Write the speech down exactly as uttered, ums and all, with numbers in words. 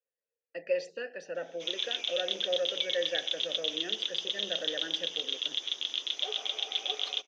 Aquesta, que serà pública, haurà d'incloure tots aquells actes o reunions que siguen de rellevància pública.